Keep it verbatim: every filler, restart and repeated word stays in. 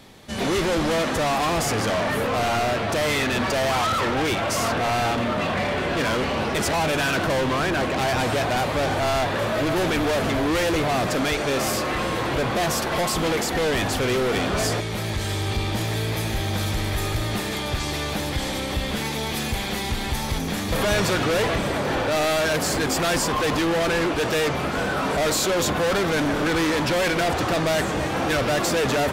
We've all worked our asses off, uh, day in and day out for weeks. Um, you know, it's harder down a coal mine, I, I, I get that, but uh, we've all been working really hard to make this the best possible experience for the audience. Fans are great. Uh, it's, it's nice that they do want to, that they are so supportive and really enjoy it enough to come back, you know, backstage after.